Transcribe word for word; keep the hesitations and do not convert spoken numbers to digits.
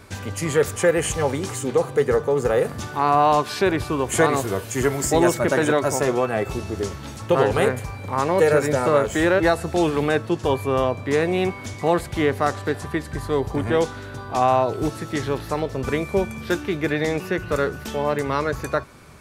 Čiže v čerešňových súdoch päť rokov zraje? A v šerry súdoch, áno. súdoch. Čiže musí jasné, takže asi aj voňa, aj chuť bude. To bol med? Áno, čerešňové píre. Ja som použil med tuto z pienín. Horský je fakt špecificky svojou chuťou. Uh-huh. A ucítiš ho v samotnom drinku. Všetky ingrediencie, ktoré v pohári máme, si tak